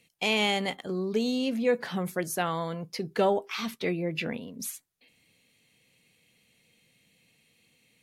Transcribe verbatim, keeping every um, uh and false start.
and leave your comfort zone to go after your dreams.